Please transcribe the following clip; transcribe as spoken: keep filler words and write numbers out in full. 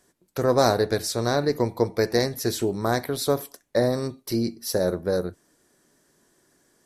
Trovare personale con competenze su Microsoft N T Server.